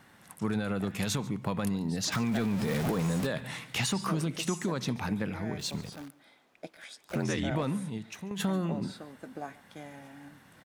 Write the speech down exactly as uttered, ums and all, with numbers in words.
우리나라도 계속 법안이 상정되고 있는데 계속 그것을 기독교가 지금 반대를 하고 있습니다. 그런데 이번 이 총선